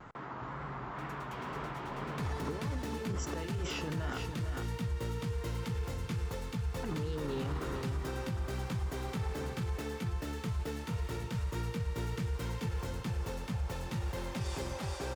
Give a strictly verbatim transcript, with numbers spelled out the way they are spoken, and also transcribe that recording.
Главный старейшина Мини.